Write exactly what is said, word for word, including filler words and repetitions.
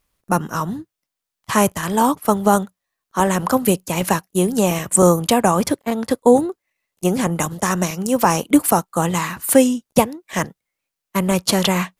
bầm ổng, thay tả lót vân vân. Họ làm công việc chạy vặt giữ nhà, vườn, trao đổi thức ăn, thức uống. Những hành động tà mạn như vậy Đức Phật gọi là phi chánh hạnh, anachara.